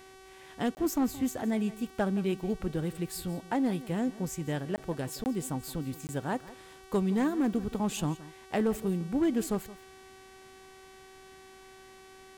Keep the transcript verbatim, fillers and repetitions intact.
Un consensus analytique parmi les groupes de réflexion américains considère l'abrogation des sanctions du Teaser Act comme une arme à double tranchant. Elle offre une bouée de sauvetage